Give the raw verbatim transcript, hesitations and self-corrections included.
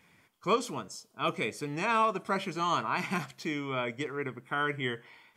Close ones. Okay, so now the pressure's on. I have to uh, get rid of a card here.